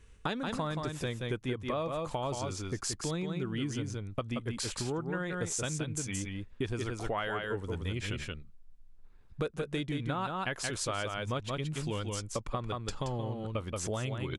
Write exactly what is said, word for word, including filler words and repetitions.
I'm inclined, I'm inclined to think, to think that the above, above causes explain the reason, reason of the, of the extraordinary ascendancy it has, it has acquired, acquired over the, over the nation, nation. But that they, they do not exercise much influence upon the tone of its language.